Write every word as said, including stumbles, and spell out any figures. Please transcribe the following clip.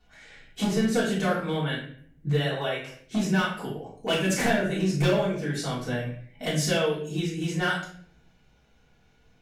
he's in such a dark moment that, like, he's not cool. Like, that's kind of the thing. He's going through something, and so he's he's not